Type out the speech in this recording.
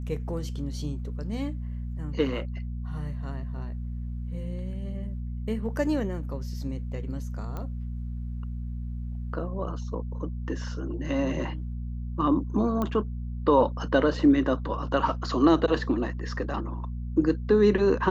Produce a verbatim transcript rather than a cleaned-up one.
結婚式のシーンとかね。なんか、はいええはいはい。へえ。え、他には何かおすすめってありますか？他はそうですね。うん。まあ、もうちょっと新しめだと、新そんな新しくもないですけど、あの、グッドウィル